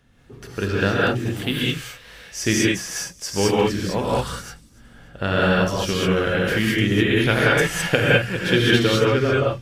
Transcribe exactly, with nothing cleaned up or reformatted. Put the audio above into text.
Präsidentin von Kiew seit zweitausendacht. Äh, also schon äh, fünf Jahre ist er.